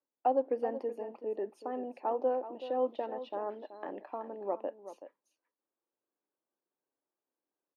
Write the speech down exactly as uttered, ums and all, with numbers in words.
Other presenters included Simon Calder, Michelle Janachan, and Carmen Roberts.